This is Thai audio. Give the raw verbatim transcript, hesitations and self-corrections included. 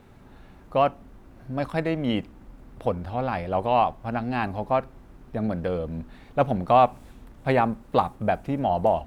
ก็ไม่ค่อยได้มีผลเท่าไหร่แล้วก็พนักงานเขาก็ยังเหมือนเดิมแล้วผมก็พยายามปรับแบบที่หมอบอก